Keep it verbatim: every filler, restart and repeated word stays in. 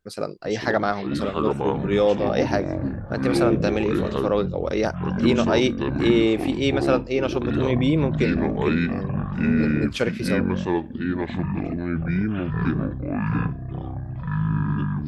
مثلا اي حاجه معاهم، في مثلا حاجة نخرج معاهم إن رياضه شاء اي حاجه. فانت مثلا الله. بتعملي ايه في وقت يعني فراغك، او اي ايه ن- اي مثلا إيه في ايه مثلا ايه نشاط بتقومي بيه ممكن ايه ن- ممكن اي آه، ن- ايه نتشارك فيه ايه سوا. مثلا ايه نشاط بتقومي بيه ممكن